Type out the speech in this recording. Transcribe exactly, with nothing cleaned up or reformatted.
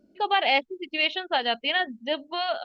कभार ऐसी सिचुएशंस आ जाती है ना, जब